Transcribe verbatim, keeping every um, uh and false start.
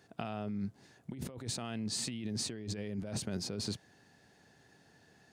Um, we focus on seed and Series A investments. So this is